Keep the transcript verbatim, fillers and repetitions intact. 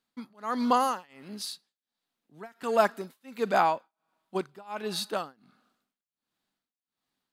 when our minds recollect and think about what God has done,